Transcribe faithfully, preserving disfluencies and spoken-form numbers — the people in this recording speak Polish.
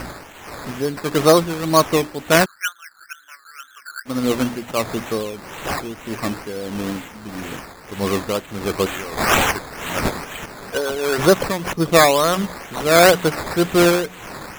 Więc okazało się, że ma to potencjał, no i będę miał więcej czasu, to słucham się, nie to może zdradźmy, że chodzi o... Zewsząd słyszałem, że te skrypy